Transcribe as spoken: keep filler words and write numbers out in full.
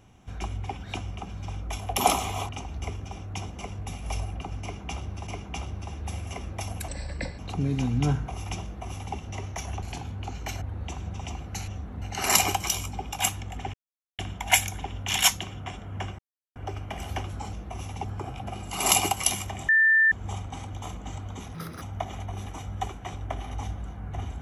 没人啊。